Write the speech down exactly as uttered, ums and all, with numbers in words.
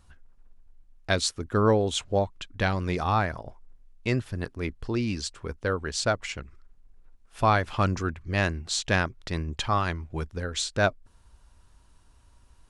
As the girls walked down the aisle, infinitely pleased with their reception, five hundred men stamped in time with their step.